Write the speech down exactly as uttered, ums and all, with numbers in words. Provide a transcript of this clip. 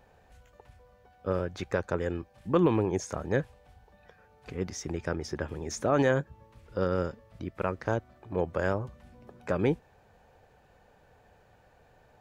uh, jika kalian belum menginstalnya. Oke, di sini kami sudah menginstalnya uh, di perangkat mobile kami.